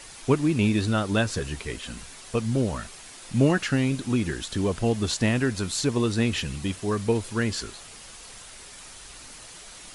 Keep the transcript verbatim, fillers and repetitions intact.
What we need is not less education, but more. More trained leaders to uphold the standards of civilization before both races.